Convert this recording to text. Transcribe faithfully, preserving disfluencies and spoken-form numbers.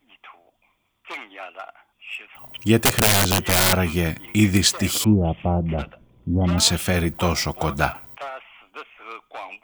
Γιατί χρειάζεται άραγε η δυστυχία πάντα για να σε φέρει τόσο κοντά?